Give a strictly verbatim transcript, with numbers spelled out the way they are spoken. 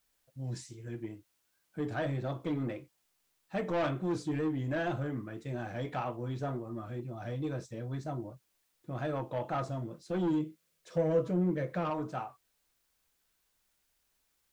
故事裏邊去睇佢所經歷。喺個人故事裏邊咧，佢唔係淨係喺教會生活嘛，佢仲喺呢個社會生活，仲喺個國家生活，所以錯綜嘅交集。